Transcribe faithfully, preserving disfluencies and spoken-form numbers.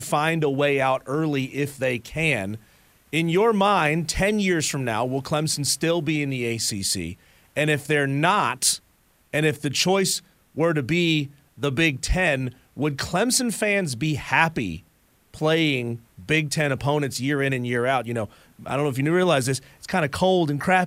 find a way out early if they can. In your mind, ten years from now, will Clemson still be in the A C C? And if they're not, and if the choice were to be the Big Ten, would Clemson fans be happy playing Big Ten opponents year in and year out? You know, I don't know if you realize this, it's kind of cold and crappy